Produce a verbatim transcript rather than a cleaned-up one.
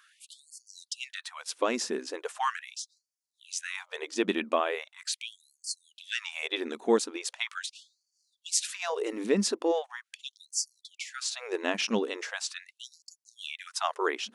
tended to its vices and deformities. As they have been exhibited by experience and delineated in the course of these papers, must feel invincible repugnance to trusting the national interest in any to its operation.